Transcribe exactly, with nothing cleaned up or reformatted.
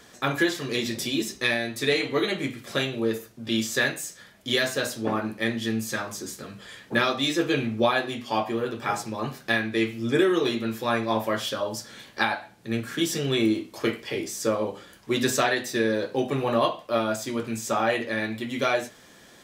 I'm Chris from Asian Tees, and today we're going to be playing with the Sense E S S one engine sound system. Now, these have been widely popular the past month, and they've literally been flying off our shelves at an increasingly quick pace. So we decided to open one up, uh, see what's inside, and give you guys